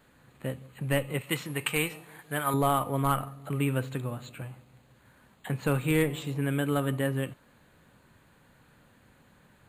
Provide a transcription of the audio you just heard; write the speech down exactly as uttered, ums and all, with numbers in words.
That, that if this is the case, then Allah will not leave us to go astray. And so here she's in the middle of a desert.